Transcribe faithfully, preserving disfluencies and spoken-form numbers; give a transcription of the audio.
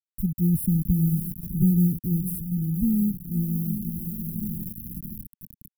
to do something, whether it's an event or